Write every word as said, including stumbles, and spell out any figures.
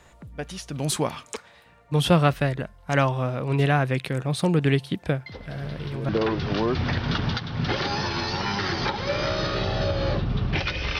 Baptiste, bonsoir. Bonsoir Raphaël. Alors euh, on est là avec euh, l'ensemble de l'équipe. Euh, et on va...